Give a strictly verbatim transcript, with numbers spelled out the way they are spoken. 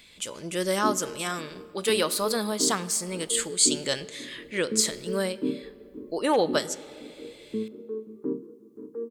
就你觉得要怎么样？我觉得有时候真的会丧失那个初心跟热忱，因为我因为我本身。